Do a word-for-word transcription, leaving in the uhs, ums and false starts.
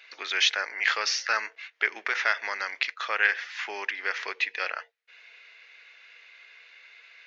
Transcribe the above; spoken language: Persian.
گذاشتم. میخواستم به او بفهمانم که کار فوری و فوتی دارم.